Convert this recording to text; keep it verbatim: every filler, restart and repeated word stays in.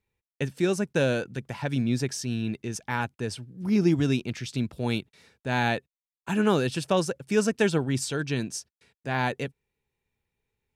it feels like the like the heavy music scene is at this really, really interesting point that, I don't know, it just feels, it feels like there's a resurgence that it